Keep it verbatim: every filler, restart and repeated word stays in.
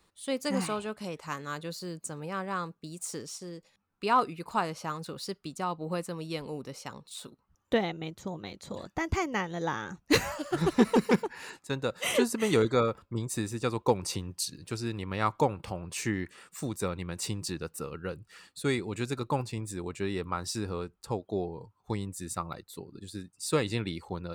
所以这个时候就可以谈啊，就是怎么样让彼此是比较愉快的相处，是比较不会这么厌恶的相处。对，没错没错，但太难了啦真的，就是这边有一个名词是叫做共亲职，就是你们要共同去负责你们亲职的责任。所以我觉得这个共亲职我觉得也蛮适合透过婚姻咨商来做的，就是虽然已经离婚了，